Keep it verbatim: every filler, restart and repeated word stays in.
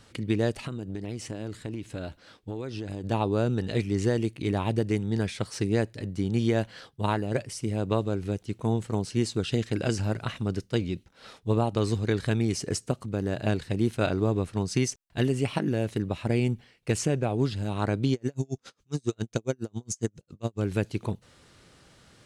البلاد حمد بن عيسى آل خليفة، ووجه دعوة من أجل ذلك إلى عدد من الشخصيات الدينية وعلى رأسها بابا الفاتيكان فرانسيس وشيخ الأزهر أحمد الطيب. وبعد ظهر الخميس استقبل آل خليفة البابا فرانسيس الذي حل في البحرين كسابع وجهة عربية له منذ أن تولى منصب بابا الفاتيكان.